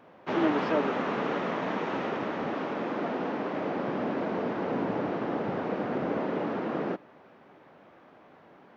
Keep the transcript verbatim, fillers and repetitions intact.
Number seven.